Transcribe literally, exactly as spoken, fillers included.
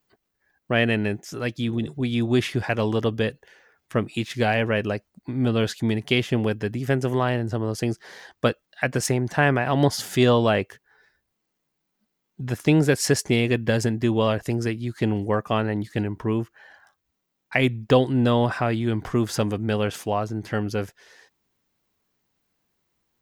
right? And it's like you you wish you had a little bit from each guy, right? Like Miller's communication with the defensive line and some of those things. But at the same time, I almost feel like the things that Cisniega doesn't do well are things that you can work on and you can improve. I don't know how you improve some of Miller's flaws in terms of